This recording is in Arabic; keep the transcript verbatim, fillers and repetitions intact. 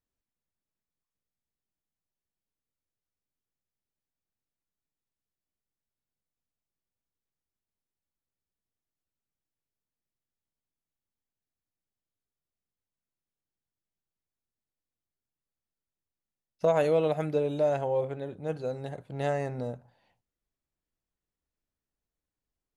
صح، اي والله الحمد لله. هو في الن- نرجع للنها- في النهاية ان